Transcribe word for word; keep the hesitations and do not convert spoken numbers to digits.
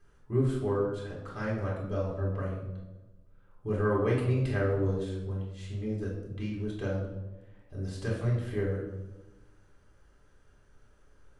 Ruth's words had clanged like a bell in her brain. What her awakening terror was when she knew that the deed was done, and the stifling fear